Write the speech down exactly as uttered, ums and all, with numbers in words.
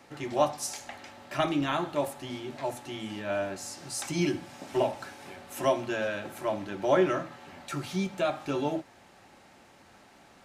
watts coming out of the of the uh, steel block yeah. from the from the boiler to heat up the low